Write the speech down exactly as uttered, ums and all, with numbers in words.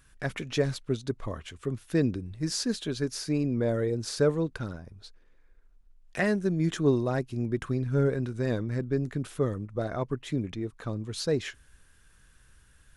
After Jasper's departure from Findon, his sisters had seen Marian several times, and the mutual liking between her and them had been confirmed by opportunity of conversation.